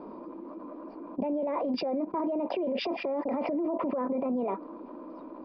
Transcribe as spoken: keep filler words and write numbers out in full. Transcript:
Daniela et John parviennent à tuer le chasseur grâce au nouveau pouvoir de Daniela.